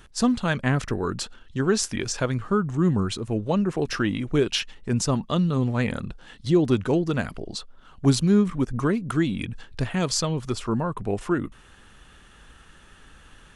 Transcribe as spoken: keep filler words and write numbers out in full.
Sometime afterwards, Eurystheus, having heard rumors of a wonderful tree which, in some unknown land, yielded golden apples, was moved with great greed to have some of this remarkable fruit.